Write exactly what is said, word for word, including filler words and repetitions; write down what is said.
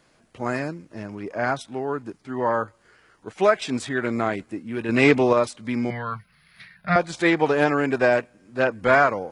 plan. And we ask, Lord, that through our reflections here tonight, that you would enable us to be more uh, just able to enter into that, that battle